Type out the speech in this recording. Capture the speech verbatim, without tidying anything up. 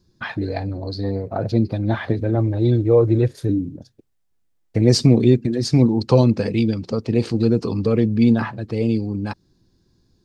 نحل يعني وزي عارف انت النحل ده لما يجي يقعد يلف ال... كان اسمه ايه؟ كان اسمه القوطان تقريبا، بتقعد تلفه كده تقوم ضارب بيه نحلة تاني والنحلة.